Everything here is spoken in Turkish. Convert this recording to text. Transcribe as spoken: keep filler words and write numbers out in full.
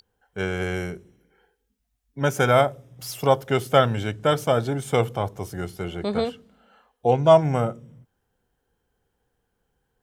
Ee, mesela surat göstermeyecekler, sadece bir sörf tahtası gösterecekler. Hı hı. Ondan mı